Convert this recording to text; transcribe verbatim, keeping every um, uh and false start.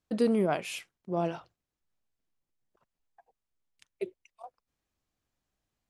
de nuages. Voilà.